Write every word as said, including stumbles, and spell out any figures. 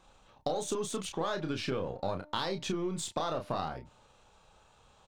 Also, subscribe to the show on iTunes, Spotify,